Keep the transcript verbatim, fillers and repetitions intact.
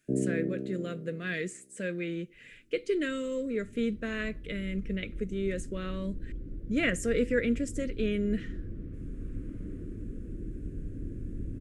So what do you love the most? So we get to know your feedback and connect with you as well. Yeah, so if you're interested in